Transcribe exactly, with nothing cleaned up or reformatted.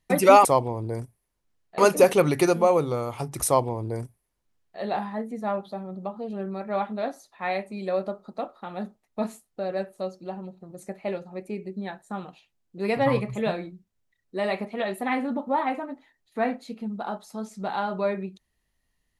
انت بقى صعبة ولا ايه؟ عملتي اكل قبل كده بقى ولا حالتك صعبة ولا ايه؟ لا، حالتي صعبة بصراحة. ما طبختش غير مرة واحدة بس في حياتي، اللي هو طبخ طبخ عملت باستا ريد صوص باللحمة المفرومة، بس كانت حلوة. صاحبتي ادتني على تسعة من عشرة. بجد هي كانت حلوة قوي. لا لا، كانت حلوة قوي، بس أنا عايزة أطبخ بقى، عايزة أعمل فرايد تشيكن بقى بصوص بقى باربيكيو.